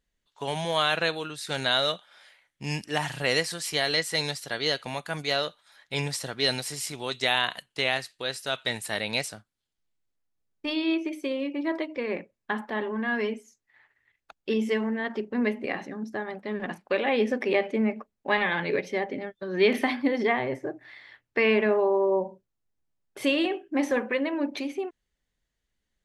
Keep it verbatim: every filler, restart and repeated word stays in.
cómo ha revolucionado n- las redes sociales en nuestra vida, cómo ha cambiado en nuestra vida. No sé si vos ya te has puesto a pensar en eso. Sí, sí, sí, fíjate que hasta alguna vez hice una tipo de investigación justamente en la escuela y eso que ya tiene, bueno, la universidad tiene unos diez años ya eso, pero sí, me sorprende muchísimo